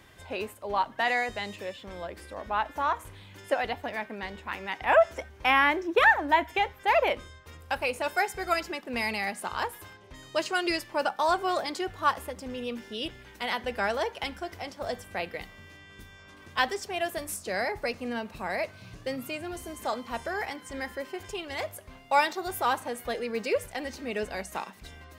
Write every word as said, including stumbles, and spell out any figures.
tastes a lot better than traditional like store-bought sauce. So I definitely recommend trying that out. And yeah, let's get started. Okay, so first we're going to make the marinara sauce. What you want to do is pour the olive oil into a pot set to medium heat and add the garlic and cook until it's fragrant. Add the tomatoes and stir, breaking them apart. Then season with some salt and pepper and simmer for fifteen minutes or until the sauce has slightly reduced and the tomatoes are soft.